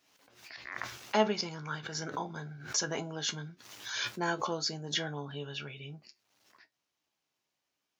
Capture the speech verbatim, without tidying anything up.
Every day in life is an omen, said the Englishman, now closing the journal he was reading.